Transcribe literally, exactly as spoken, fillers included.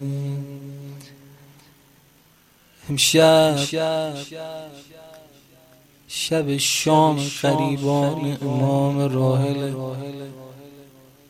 امشب شب شام غریبان امام راحل